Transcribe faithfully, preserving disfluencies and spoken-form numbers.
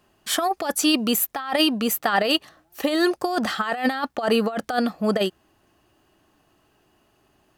वर्षौँपछि बिस्तारै बिस्तारै फिल्मको धारणा परिवर्तन हुँदै